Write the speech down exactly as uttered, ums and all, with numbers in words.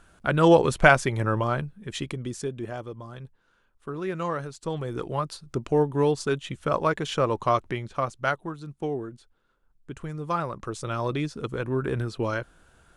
I know what was passing in her mind, if she can be said to have a mind, for Leonora has told me that once the poor girl said she felt like a shuttlecock being tossed backwards and forwards between the violent personalities of Edward and his wife.